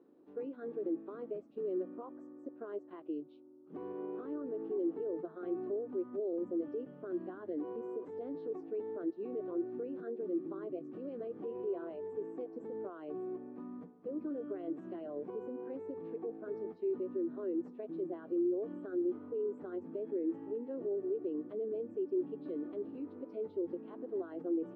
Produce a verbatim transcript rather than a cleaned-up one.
three hundred five S Q M approx, surprise package. High on McKinnon Hill behind tall brick walls and a deep front garden, this substantial street front unit on three hundred five S Q M A P P I X is set to surprise. Built on a grand scale, this impressive triple-fronted two-bedroom home stretches out in North Sun with queen-sized bedrooms, window-walled living, an immense eating kitchen, and huge potential to capitalize on this